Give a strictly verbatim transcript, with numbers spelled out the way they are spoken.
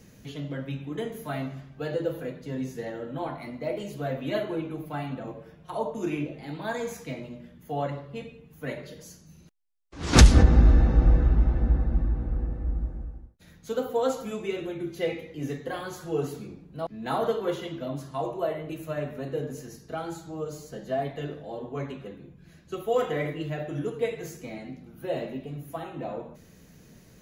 but we couldn't find whether the fracture is there or not, and that is why we are going to find out how to read M R I scanning for hip fractures. So the first view we are going to check is a transverse view. Now, now the question comes how to identify whether this is transverse, sagittal or vertical view. So for that we have to look at the scan where we can find out